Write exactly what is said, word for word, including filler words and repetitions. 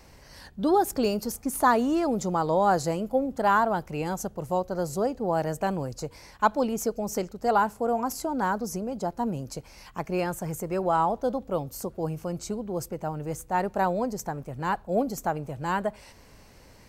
Duas clientes que saíam de uma loja encontraram a criança por volta das oito horas da noite. A polícia e o Conselho Tutelar foram acionados imediatamente. A criança recebeu alta do pronto-socorro infantil do Hospital Universitário, para onde estava internada, onde estava internada.